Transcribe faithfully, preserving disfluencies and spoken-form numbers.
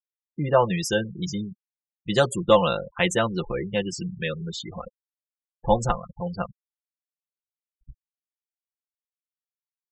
遇到女生已经比较主动了，还这样子回，应该就是没有那么喜欢。通常啊，通常。